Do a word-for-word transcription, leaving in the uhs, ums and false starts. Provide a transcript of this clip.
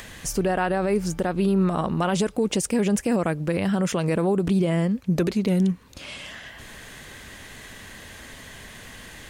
Studia Rádia Wave zdravím manažerku českého ženského rugby Hanu Šlangerovou. Dobrý den. Dobrý den.